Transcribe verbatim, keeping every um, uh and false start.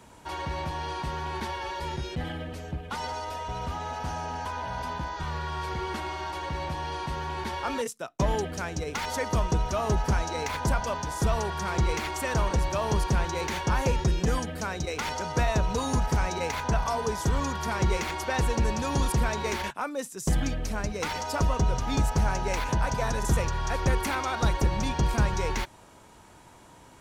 I miss the old Kanye, straight from the gold Kanye. Chop up the soul Kanye, set on his goals Kanye. I hate the new Kanye, the bad mood Kanye, the always rude Kanye, spaz in the news Kanye. I miss the sweet Kanye, chop up the beats Kanye. I gotta say, at that time I'd like to meet Kanye.